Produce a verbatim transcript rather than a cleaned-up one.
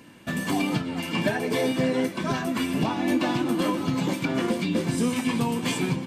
Gotta get ready to fly, flying down the road. Soon you know the